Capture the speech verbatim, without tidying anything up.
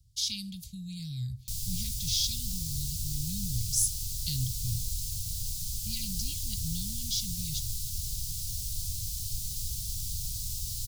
ashamed of who we are. We have to show the world that we're numerous." End quote. The idea that no one should be ashamed